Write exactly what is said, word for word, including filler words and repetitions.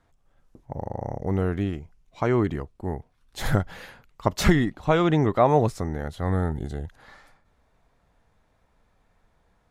어, 오늘이 화요일이었고 제가 갑자기 화요일인 걸 까먹었었네요. 저는 이제